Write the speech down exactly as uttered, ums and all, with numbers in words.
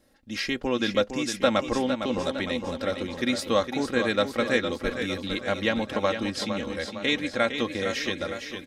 Discepolo del Battista, ma pronto, non appena incontrato il Cristo, a correre dal fratello per dirgli: abbiamo trovato il Signore. È il ritratto che esce dalla